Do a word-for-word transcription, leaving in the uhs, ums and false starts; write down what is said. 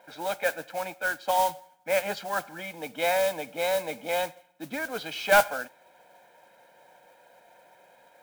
Let's look at the twenty-third Psalm. Man, it's worth reading again, again, again. The dude was a shepherd.